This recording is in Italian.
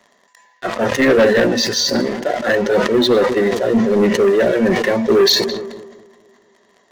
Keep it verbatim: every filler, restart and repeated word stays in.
A partire dagli anni sessanta ha intrapreso l'attività imprenditoriale nel campo del settore.